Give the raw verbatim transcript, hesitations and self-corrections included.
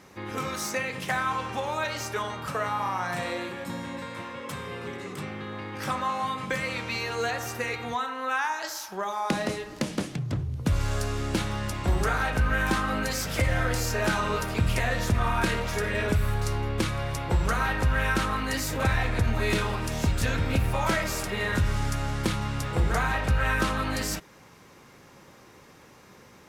Who said cowboys don't cry? Come on baby, let's take one last ride. We're riding around this carousel, if you catch my drift. We're riding around this wagon wheel, she took me for a spin. We're riding around this